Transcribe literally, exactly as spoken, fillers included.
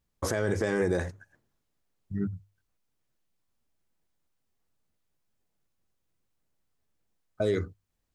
فاهم انا فاهم انا ده. مم. ايوه